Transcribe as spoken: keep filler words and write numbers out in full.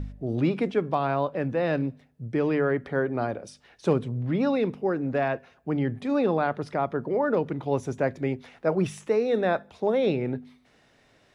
leakage of bile, and then biliary peritonitis. So it's really important that when you're doing a laparoscopic or an open cholecystectomy, that we stay in that plane